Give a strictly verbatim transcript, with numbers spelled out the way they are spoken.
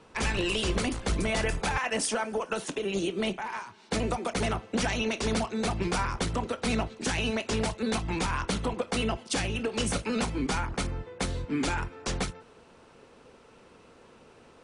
And leave me, me are the baddest ram goat, just believe me. Come cut me no, try make me mutton nothing bar. Come cut me no, try make me mutton nothing bar. Come cut me no, try do me something nothing bar. Bar.